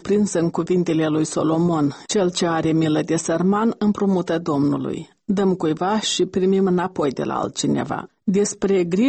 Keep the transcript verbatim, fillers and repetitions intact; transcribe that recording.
prins în cuvintele lui Solomon: cel ce are milă de sărman împrumută Domnului. Dăm cuiva și primim înapoi de la altcineva. Despre